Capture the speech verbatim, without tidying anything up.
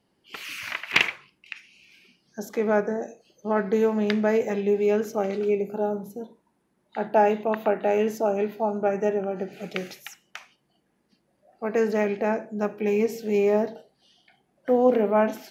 इसके बाद है what do you mean by alluvial soil, ये लिख रहा है answer, a type of fertile soil formed by the river deposits. What is delta, the place where to reverse